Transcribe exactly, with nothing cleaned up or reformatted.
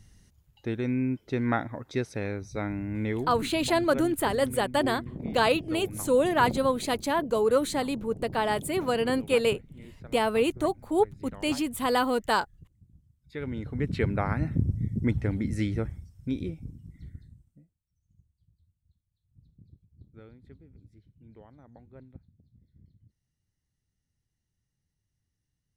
Thế nên trên mạng họ chia sẻ rằng nếu अवशेषांमधून चालत जाताना गाईडने चोळ राजवंशाच्या गौरवशाली भूतकाळाचे वर्णन केले. त्यावेळी तो खूप उत्तेजित झाला होता. Trước mình không biết trượm đá nhé, mình tưởng bị gì thôi, nghĩ. Giờ chưa biết bị gì, mình đoán là bong gân thôi.